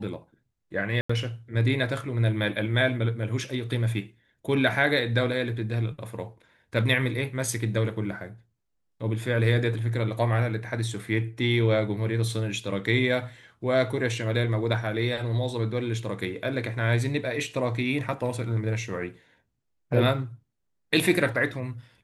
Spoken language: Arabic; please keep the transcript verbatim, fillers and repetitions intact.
بلا. يعني ايه يا باشا؟ مدينه تخلو من المال، المال مل- ملهوش اي قيمه فيه، كل حاجه الدوله هي اللي بتديها للافراد. طب نعمل ايه؟ مسك الدوله كل حاجه. وبالفعل هي ديت الفكره اللي قام عليها الاتحاد السوفيتي وجمهوريه الصين الاشتراكيه وكوريا الشماليه الموجوده حاليا ومعظم الدول الاشتراكيه. قال لك احنا عايزين نبقى اشتراكيين حتى نصل الى المدينه الشيوعيه. حلو. تمام. إيه الفكره بتاعتهم؟